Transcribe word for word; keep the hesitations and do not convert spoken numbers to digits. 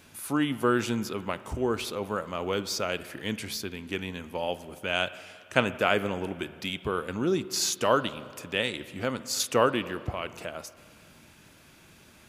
free versions of my course over at my website if you're interested in getting involved with that, kind of diving a little bit deeper and really starting today. If you haven't started your podcast,